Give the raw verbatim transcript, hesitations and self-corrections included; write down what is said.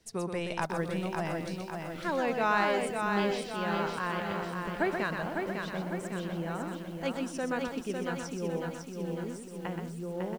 will be Aboriginal land. Hello guys, Nish here. I am the co-founder of Shameless Media. Thank you so much for giving us your ears and your